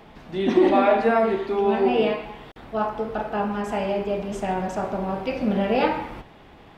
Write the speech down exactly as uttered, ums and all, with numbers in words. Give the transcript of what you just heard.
Di rumah aja gitu. Gimana ya? Waktu pertama saya jadi sales otomotif sebenarnya